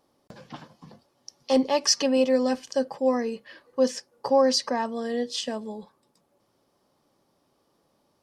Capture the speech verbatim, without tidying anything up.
An excavator left the quarry with coarse gravel in its shovel.